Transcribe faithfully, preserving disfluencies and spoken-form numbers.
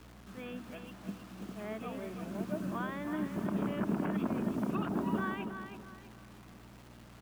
Three, ready, one, two, three, fly.